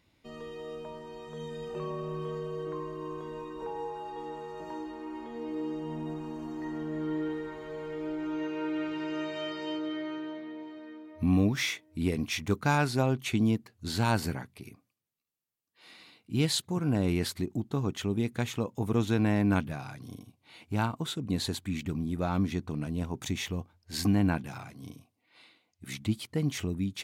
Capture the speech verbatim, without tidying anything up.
Muž jenž dokázal činit zázraky. Je sporné, jestli u toho člověka šlo o vrozené nadání. Já osobně se spíš domnívám, že to na něho přišlo z nenadání. Vždyť ten človíč